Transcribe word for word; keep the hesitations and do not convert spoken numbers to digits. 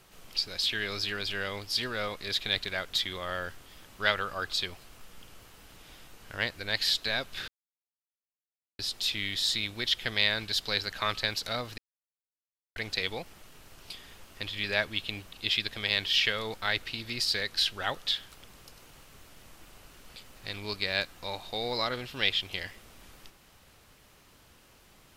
So that serial zero zero zero is connected out to our router R two. Alright, the next step is to see which command displays the contents of the routing table. And to do that, we can issue the command show I P v six route, and we'll get a whole lot of information here.